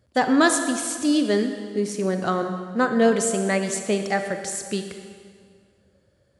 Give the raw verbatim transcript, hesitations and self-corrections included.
That must be Stephen, Lucy went on, not noticing Maggie's faint effort to speak.